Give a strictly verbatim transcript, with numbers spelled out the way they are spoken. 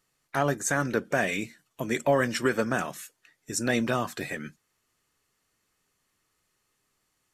Alexander Bay, on the Orange River mouth, is named after him.